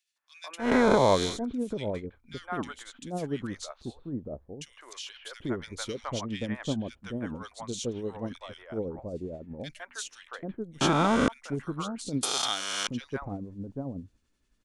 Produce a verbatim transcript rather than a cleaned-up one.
On the twentieth of August, the fleet, now reduced to three vessels, two of the ships having been somewhat damaged that they were once destroyed by the Admiral, entered the strait, which had not been since the time of Magellan.